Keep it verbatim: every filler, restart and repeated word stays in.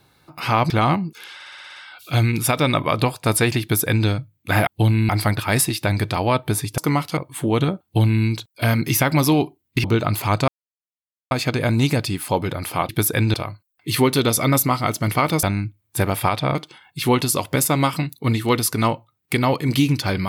haben, klar. Ähm, es hat dann aber doch tatsächlich bis Ende naja, und Anfang dreißig dann gedauert, bis ich das gemacht habe, wurde. Und ähm, ich sag mal so, ich Bild an Vater, ich hatte eher ein negativ Vorbild an Vater bis Ende da. Ich wollte das anders machen als mein Vater, dann selber Vater hat. Ich wollte es auch besser machen und ich wollte es genau genau im Gegenteil machen.